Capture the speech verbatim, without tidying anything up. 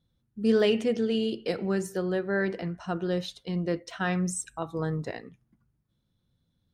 Belatedly, it was delivered and published in the "Times of London".